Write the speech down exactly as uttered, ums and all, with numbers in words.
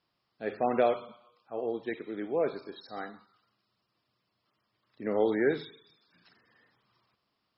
I found out how old Jacob really was at this time. Do you know how old he is?